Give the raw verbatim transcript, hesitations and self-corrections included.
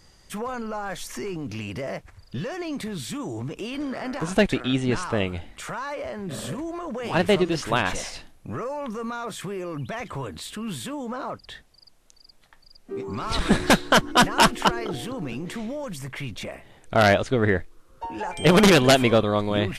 One last thing, Glider. Learning to zoom in and out. This is like the easiest now, thing. Try and zoom away. Why did they do this the last? Roll the mouse wheel backwards to zoom out. Marvelous. Now try zooming towards the creature. Alright, let's go over here. Lucky it wouldn't even let me go the wrong way.